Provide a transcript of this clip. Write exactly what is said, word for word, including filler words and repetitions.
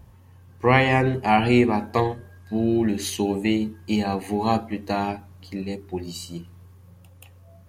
Brian arrive à temps pour le sauver et avouera plus tard qu'il est policier.